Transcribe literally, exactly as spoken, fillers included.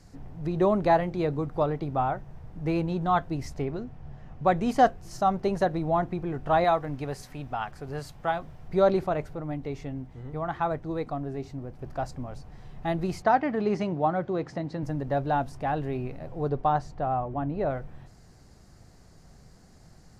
We don't guarantee a good quality bar. They need not be stable. But these are some things that we want people to try out and give us feedback. So this is purely for experimentation. Mm-hmm. You want to have a two-way conversation with, with customers. And we started releasing one or two extensions in the DevLabs gallery over the past uh, one year.